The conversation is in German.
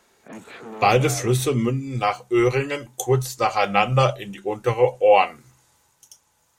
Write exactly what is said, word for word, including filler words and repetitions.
Beide Flüsse münden nach Öhringen kurz nacheinander in die untere Orn.